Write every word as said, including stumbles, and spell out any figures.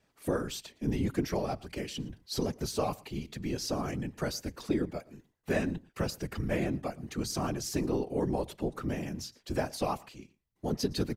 First, in the uControl application, select the soft key to be assigned and press the Clear button. Then, press the Command button to assign a single or multiple commands to that soft key. Once into the